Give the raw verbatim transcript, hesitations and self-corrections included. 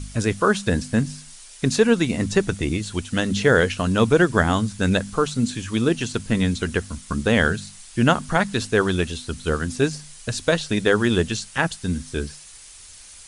As a first instance, consider the antipathies which men cherish on no better grounds than that persons whose religious opinions are different from theirs do not practice their religious observances, especially their religious abstinences.